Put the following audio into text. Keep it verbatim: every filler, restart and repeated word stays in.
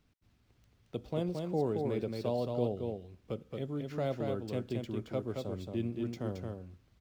The planet's, the planet's core is made of solid gold, gold but, but every, every traveler attempting to recover some didn't return. return.